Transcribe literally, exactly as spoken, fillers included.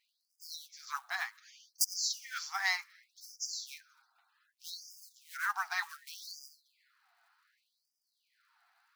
These are big. Because they, whatever they were